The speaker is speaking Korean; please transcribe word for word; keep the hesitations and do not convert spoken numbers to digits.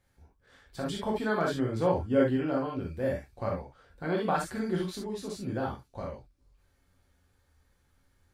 잠시 커피나 마시면서 이야기를 나눴는데 괄호 당연히 마스크는 계속 쓰고 있었습니다. 괄호